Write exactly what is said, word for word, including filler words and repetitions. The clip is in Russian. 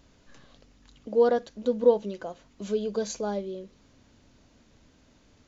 город дубровников в югославии